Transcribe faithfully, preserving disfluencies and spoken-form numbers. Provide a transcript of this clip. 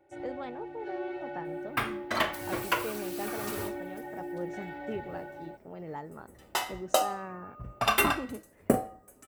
Es bueno, pero no tanto. Así que me encanta la música en español para poder sentirla aquí, como en el alma. Me gusta